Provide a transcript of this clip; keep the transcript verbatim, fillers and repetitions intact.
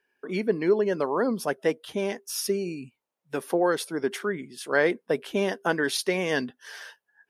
even newly in the rooms, like they can't see the forest through the trees, right? They can't understand